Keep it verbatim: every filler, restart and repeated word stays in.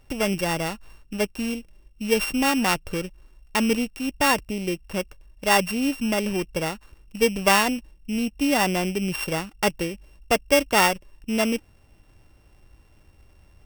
ਵਣਜਾਰਾ, ਵਕੀਲ ਯਸ਼ਮਾ ਮਾਥੁਰ, ਅਮਰੀਕੀ ਭਾਰਤੀ ਲੇਖਕ ਰਾਜੀਵ ਮਲਹੋਤਰਾ, ਵਿਦਵਾਨ ਨੀਤੀ ਆਨੰਦ ਮਿਸ਼ਰਾ ਅਤੇ ਪੱਤਰਕਾਰ ਨਮਿਤ